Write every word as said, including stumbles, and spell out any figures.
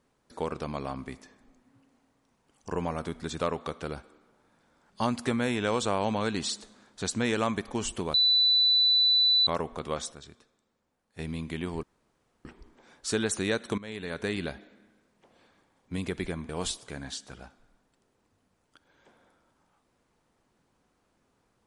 kordama lambid. Rumalad ütlesid arukatele: andke meile osa oma õlist, sest meie lambid kustuvad. Arukad vastasid: ei mingil juhul. Sellest ei jätku meile ja teile. Minge pigem ja ostke enestele.